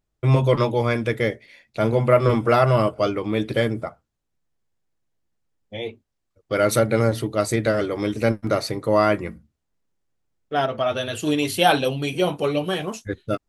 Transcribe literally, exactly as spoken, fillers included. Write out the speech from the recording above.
Mismo conozco gente que están comprando en plano para el dos mil treinta. Ey, Esperanza de tener su casita en el dos mil treinta, cinco años. claro, para tener su inicial de un millón por lo menos.